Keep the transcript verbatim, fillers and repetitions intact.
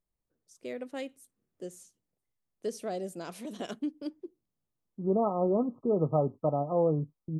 scared of heights, this this ride is not for them. You know, I am scared of heights, but I always see